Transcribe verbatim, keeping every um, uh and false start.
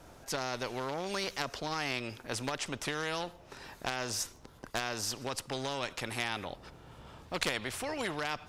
Uh, that we're only applying as much material as, as what's below it can handle. Okay, before we wrap